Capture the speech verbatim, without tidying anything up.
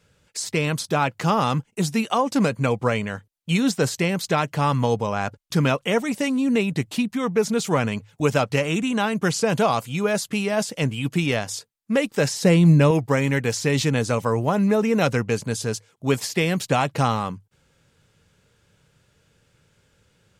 Stamps dot com is the ultimate no-brainer. Use the Stamps dot com mobile app to mail everything you need to keep your business running with up to eighty-nine percent off U S P S and U P S. Make the same no-brainer decision as over one million other businesses with Stamps dot com.